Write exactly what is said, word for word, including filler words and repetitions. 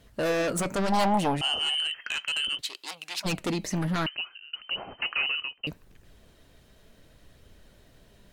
uh, za to oni nemůžou, že? I když některý psi možná